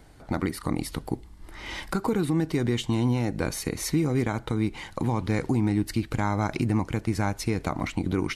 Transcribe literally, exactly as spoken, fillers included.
na Bliskom istoku. Kako razumeti objašnjenje da se svi ovi ratovi vode u ime ljudskih prava i demokratizacije tamošnjih društva?